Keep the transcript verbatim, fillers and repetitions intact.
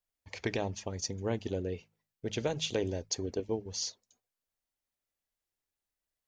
Jack began fighting regularly, which eventually led to a divorce.